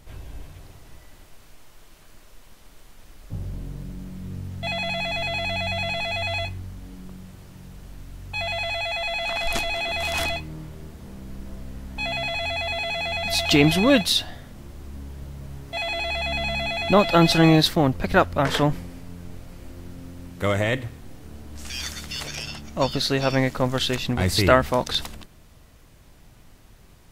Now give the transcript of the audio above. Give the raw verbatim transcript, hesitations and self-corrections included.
It's James Woods. Not answering his phone. Pick it up, Arsenal. Go ahead. Obviously having a conversation with Star Fox.